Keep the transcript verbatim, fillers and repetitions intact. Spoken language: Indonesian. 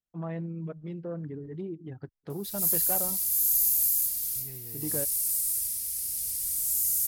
main badminton gitu. Jadi ya keterusan sampai sekarang. Iya, iya, jadi kayak